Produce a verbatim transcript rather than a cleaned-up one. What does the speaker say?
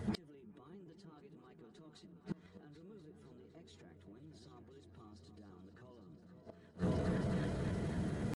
Actively bind the target mycotoxin and remove it from the extract when the sample is passed down the column.